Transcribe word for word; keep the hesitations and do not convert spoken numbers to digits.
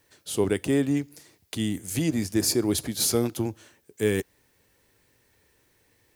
Sobre aquele que vires descer o Espírito Santo, é,